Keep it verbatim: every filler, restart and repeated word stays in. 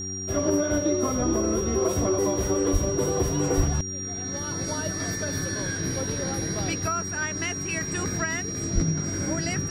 Because I met here two friends who lived